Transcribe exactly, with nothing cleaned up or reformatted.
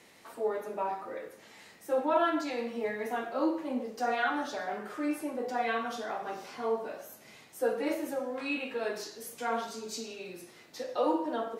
forwards and backwards. So what I'm doing here is I'm opening the diameter, I'm increasing the diameter of my pelvis. So this is a really good strategy to use to open up the